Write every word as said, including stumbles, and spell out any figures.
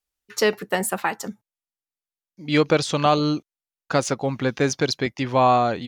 ce putem să facem. Eu personal, ca să completez perspectiva